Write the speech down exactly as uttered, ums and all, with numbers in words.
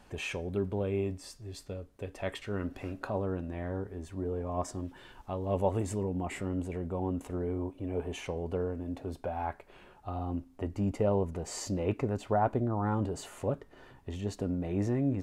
the shoulder blades, just the, the texture and paint color in there is really awesome. I love all these little mushrooms that are going through, you know, his shoulder and into his back. Um, the detail of the snake that's wrapping around his foot is just amazing.